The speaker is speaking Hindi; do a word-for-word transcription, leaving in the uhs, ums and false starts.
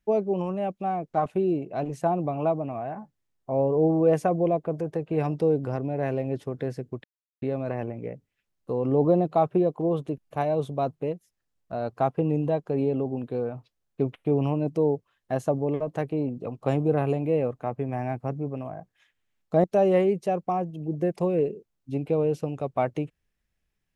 हुआ कि उन्होंने अपना काफी आलीशान बंगला बनवाया। और वो ऐसा बोला करते थे कि हम तो एक घर में रह लेंगे, छोटे से कुटिया में रह लेंगे। तो लोगों ने काफी आक्रोश दिखाया उस बात पे, अ, काफी निंदा करी है लोग उनके, क्योंकि उन्होंने तो ऐसा बोला था कि हम कहीं भी रह लेंगे, और काफी महंगा घर भी बनवाया। कहीं तो यही चार पांच मुद्दे थे जिनके वजह से उनका पार्टी